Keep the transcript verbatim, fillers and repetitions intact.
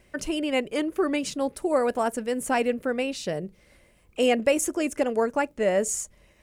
entertaining and informational tour with lots of inside information. And basically it's going to work like this.